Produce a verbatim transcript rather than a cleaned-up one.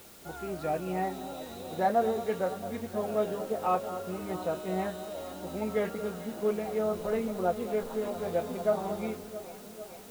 Booking जारी है। Designer where के ड्रेस भी दिखाऊंगा जो कि आप खून में चाहते हैं। तो खून के आर्टिकल्स भी खोलेंगे और बड़े ही मुनासिब रेट पे होंगे, रेप्लिका होंगी।